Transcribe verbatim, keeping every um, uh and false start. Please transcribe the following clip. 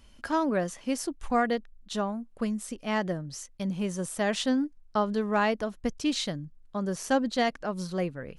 Congress, he supported John Quincy Adams in his assertion of the right of petition on the subject of slavery.